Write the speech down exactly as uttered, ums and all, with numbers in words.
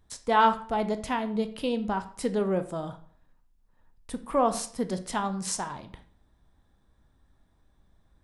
dark by the time they came back to the river to cross to the town side.